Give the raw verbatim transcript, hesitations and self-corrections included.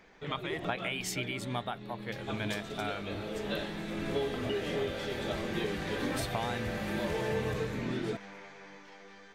like eight C Ds in my back pocket at the minute. Um, it's fine.